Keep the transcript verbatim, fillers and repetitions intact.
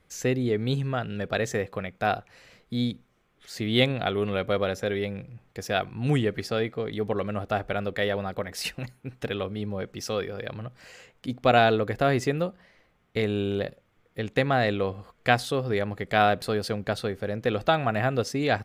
serie misma me parece desconectada. Y si bien a alguno le puede parecer bien que sea muy episódico, yo por lo menos estaba esperando que haya una conexión entre los mismos episodios, digamos, ¿no? Y para lo que estabas diciendo, el, el tema de los casos, digamos que cada episodio sea un caso diferente, lo estaban manejando así hasta